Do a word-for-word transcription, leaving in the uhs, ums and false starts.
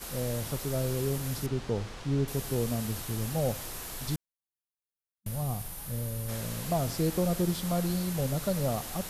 えー、殺害を容認するということなんですけれども、実は、えーまあ、正当な取り締まりも中にはあっ